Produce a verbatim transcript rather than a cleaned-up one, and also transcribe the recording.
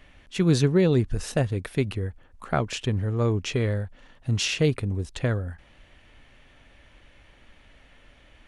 She was a really pathetic figure, crouched in her low chair and shaken with terror.